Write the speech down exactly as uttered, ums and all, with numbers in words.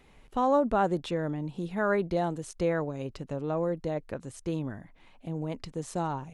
Followed by the German, he hurried down the stairway to the lower deck of the steamer and went to the side.